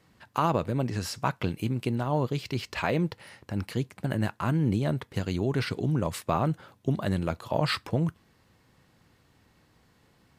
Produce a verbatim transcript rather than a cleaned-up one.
Aber wenn man dieses Wackeln eben genau richtig timet, dann kriegt man eine annähernd periodische Umlaufbahn um einen Lagrange-Punkt.